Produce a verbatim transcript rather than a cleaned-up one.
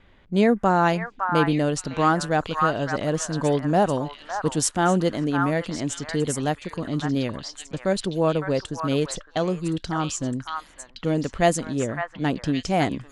Nearby, Nearby may be noticed a bronze replica of the Edison Gold Medal, which was founded in the American Institute of Electrical Engineers, the first award of which was made to Elihu Thomson during the present year, nineteen ten.